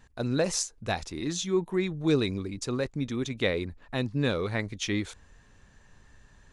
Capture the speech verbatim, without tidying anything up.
Unless, that is, you agree willingly to let me do it again, and no handkerchief.